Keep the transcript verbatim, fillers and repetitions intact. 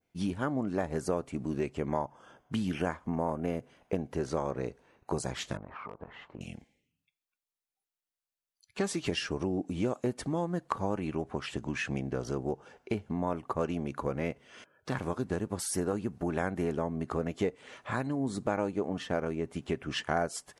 یی همون لحظاتی بوده که ما بی‌رحمانه انتظار گذشتنش رو داشتیم. کسی که شروع یا اتمام کاری رو پشت گوش میندازه و اهمال کاری میکنه، در واقع داره با صدای بلند اعلام میکنه که هنوز برای اون شرایطی که توش هست